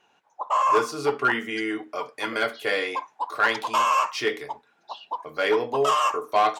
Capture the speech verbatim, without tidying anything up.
This is a preview of M F K Cranky Chicken, available for Fox